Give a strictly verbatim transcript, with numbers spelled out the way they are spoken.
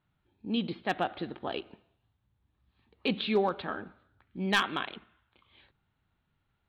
need to step up to the plate. It's your turn, not mine.